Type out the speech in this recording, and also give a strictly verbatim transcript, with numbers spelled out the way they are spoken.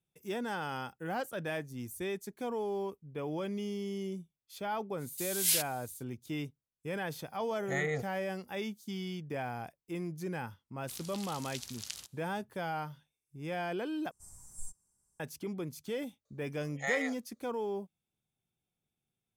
yana ratsa daji sai ya ci karo da wani shagon sayar da silke. Yana sha'awar kayan aiki da injina masu ban mamaki, don haka ya lallaɓa a cikin bincike da gangan ya ci karo